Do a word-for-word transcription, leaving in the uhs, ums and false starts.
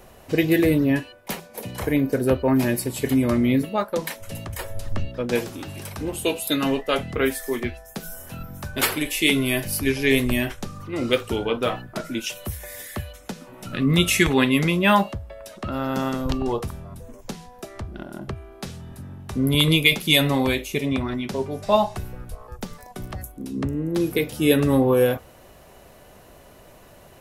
Определение. Принтер заполняется чернилами из баков. Подождите. Ну, собственно, вот так происходит отключение, слежение. Ну, готово, да, отлично. Ничего не менял. А, вот. А, ни, никакие новые чернила не покупал. Никакие новые